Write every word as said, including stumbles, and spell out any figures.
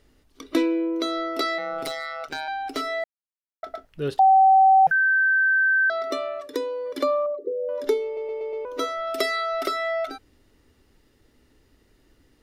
Those